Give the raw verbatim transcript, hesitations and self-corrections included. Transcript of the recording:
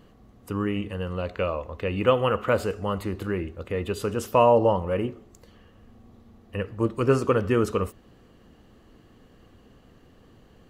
three, and then let go. Okay, you don't want to press it one, two, three. Okay, just so just follow along. Ready? And it, what this is going to do is going to